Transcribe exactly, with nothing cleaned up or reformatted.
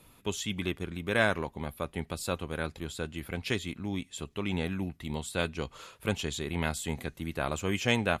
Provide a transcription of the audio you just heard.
possibile per liberarlo, come ha fatto in passato per altri ostaggi francesi. Lui, sottolinea, è l'ultimo ostaggio francese rimasto in cattività. La sua vicenda